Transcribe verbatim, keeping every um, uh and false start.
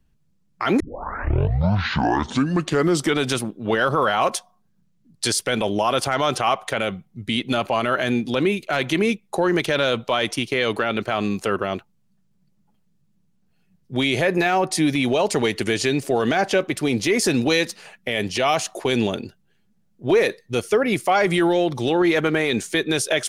I'm sure. I think McKenna's going to just wear her out, just spend a lot of time on top, kind of beating up on her. And let me uh, give me Corey McKenna by T K O ground and pound in the third round. We head now to the welterweight division for a matchup between Jason Witt and Josh Quinlan. Witt, the thirty-five-year-old Glory M M A and fitness expert,